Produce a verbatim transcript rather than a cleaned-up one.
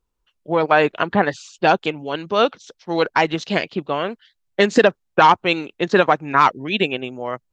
or like I'm kind of stuck in one book s- for what I just can't keep going instead of stopping, instead of like not reading anymore.